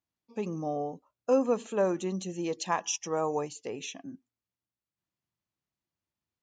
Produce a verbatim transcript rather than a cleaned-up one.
shopping mall overflowed into the attached railway station.